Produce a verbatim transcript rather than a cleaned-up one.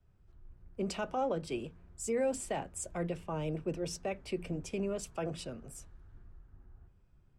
In topology, zero sets are defined with respect to continuous functions.